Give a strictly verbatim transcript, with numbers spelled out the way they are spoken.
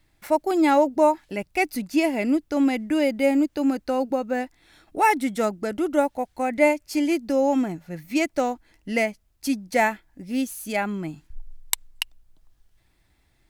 Afɔkunyawo gbɔ le Ketu Dziehe me ɖoe ɖe nutometɔwo gbɔ be woadzudzɔ gbeɖuɖɔ kɔkɔ ɖe tsilidowo me vevietɔ le tsidzaɣi sia me.